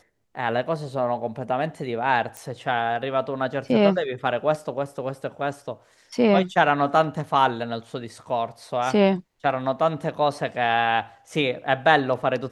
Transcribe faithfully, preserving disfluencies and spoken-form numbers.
Eh, le cose sono completamente diverse, cioè è arrivato a una certa età, Sì, devi fare questo, questo, questo e questo. Poi sì, c'erano tante falle nel suo discorso, eh. sì. C'erano tante cose che, sì, è bello fare tutto